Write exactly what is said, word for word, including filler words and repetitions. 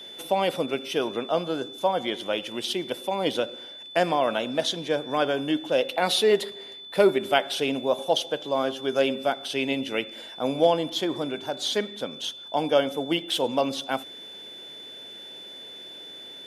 five hundred children under five years of age have received a Pfizer mRNA messenger ribonucleic acid COVID vaccine, were hospitalised with a vaccine injury, and one in two hundred had symptoms ongoing for weeks or months after.